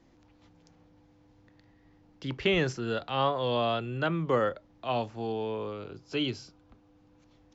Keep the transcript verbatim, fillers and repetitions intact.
Depends on a number of these.